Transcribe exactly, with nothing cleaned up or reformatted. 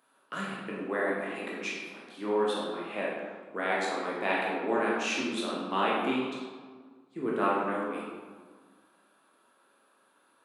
I have been wearing a handkerchief like yours on my head, rags on my back, and worn-out shoes on my feet. You would not have known me.